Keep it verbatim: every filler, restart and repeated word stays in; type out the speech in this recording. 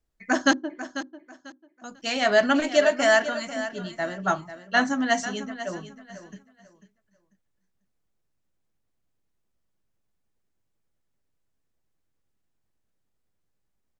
Ok, a ver, no me quiero quedar con esa infinita. A ver, vamos. Lánzame la siguiente pregunta.